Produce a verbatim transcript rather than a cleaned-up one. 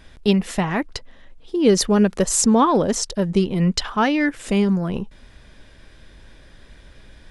In fact, he is one of the smallest of the entire family.